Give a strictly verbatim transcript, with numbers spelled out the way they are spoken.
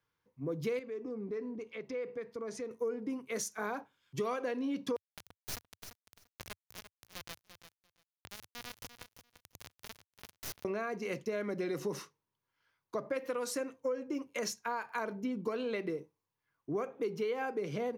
mo jeyɓe ɗum ndendi ete Petrosen Holding S A joɗani to ngaji e temedere fof. Ko Petrosen Holding S A ardi golle ɗe woɓɓe jeyaɓe hen